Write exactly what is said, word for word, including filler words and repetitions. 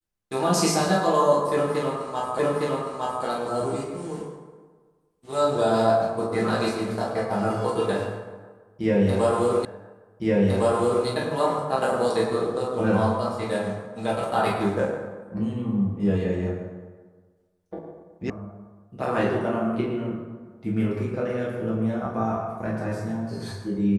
Cuma sisanya kalau film-film Marvel, film-film Marvel baru itu gua nggak ikutin lagi sih, misalnya Thunderbolt udah. Iya iya. Yang baru-baru, iya iya. Yang baru-baru ini kan keluar Thunderbolt itu, itu belum nonton sih dan nggak tertarik juga. Hmm, iya iya iya. Ya, entahlah itu karena mungkin dimiliki kali ya filmnya apa franchise-nya, jadi